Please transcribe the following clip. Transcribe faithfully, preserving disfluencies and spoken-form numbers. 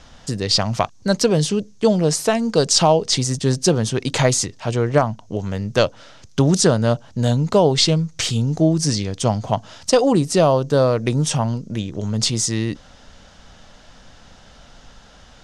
的想法。那这本书用了三个超，其实就是这本书一开始他就让我们的读者呢能够先评估自己的状况。在物理治疗的临床里，我们其实